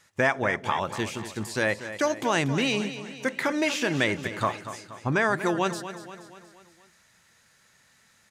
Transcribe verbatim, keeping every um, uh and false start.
That way, politicians can say, don't blame me, the Commission made the cuts. America wants...